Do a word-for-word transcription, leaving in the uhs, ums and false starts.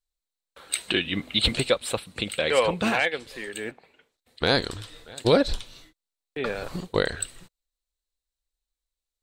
Dude, you you can pick up stuff in pink bags. Yo, come back. Magum's here, dude. Magum? What? Yeah. Where?